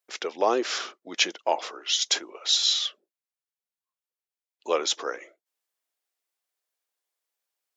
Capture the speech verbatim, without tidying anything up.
gift of life which it offers to us. Let us pray.